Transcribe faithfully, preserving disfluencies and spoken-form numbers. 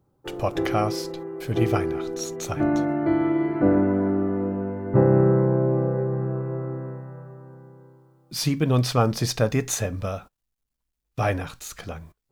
Podcast für die Weihnachtszeit. siebenundzwanzigster Dezember. Weihnachtsklang.